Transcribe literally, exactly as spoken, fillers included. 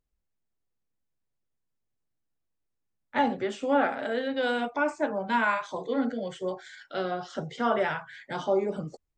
哎，你别说了，呃，这个巴塞罗那好多人跟我说，呃，很漂亮，然后又很